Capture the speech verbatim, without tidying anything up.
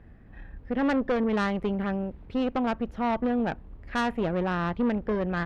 คือถ้ามันเกินเวลาจริงๆทางพี่ต้องรับผิดชอบเรื่องแบบค่าเสียเวลาที่มันเกินมา